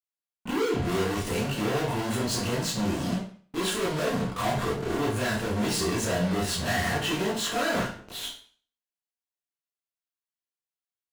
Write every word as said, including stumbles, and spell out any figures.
Do you really think your grievance against me is for a moment comparable with that of Missus and Miss Madge against Clarence?